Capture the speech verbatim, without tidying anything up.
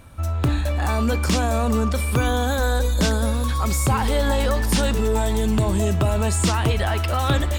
I'm the clown with the frown. I'm sat here late October and you're not here by my side. I can't